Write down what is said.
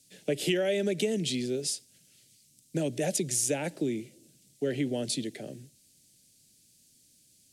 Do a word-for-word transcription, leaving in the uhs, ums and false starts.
Like, here I am again, Jesus. No, that's exactly where he wants you to come.